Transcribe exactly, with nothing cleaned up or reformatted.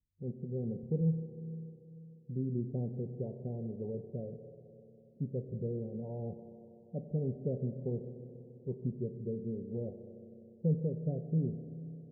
Instagram and Twitter. b d concepts dot com is the website. Keep up to date on all upcoming stuff, and of course, we'll keep you up to date here as well. Sunset Tattoo.